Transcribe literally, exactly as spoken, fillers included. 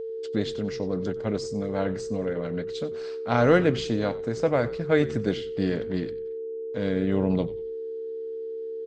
gerçekleştirmiş olabilir parasını, vergisini oraya vermek için. Eğer öyle bir şey yaptıysa belki Haiti'dir diye bir e, yorumda